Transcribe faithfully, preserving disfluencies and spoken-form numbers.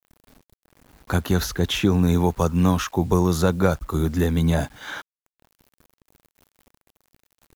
Как я вскочил на его подножку, было загадкою для меня.